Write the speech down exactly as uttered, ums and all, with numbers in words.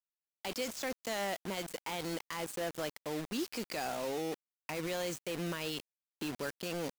I did start the meds, and as of like a week ago, I realized they might be working